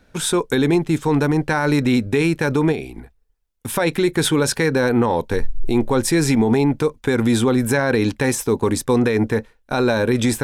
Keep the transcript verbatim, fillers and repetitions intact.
Corso Elementi fondamentali di Data Domain. Fai clic sulla scheda Note in qualsiasi momento per visualizzare il testo corrispondente alla registrazione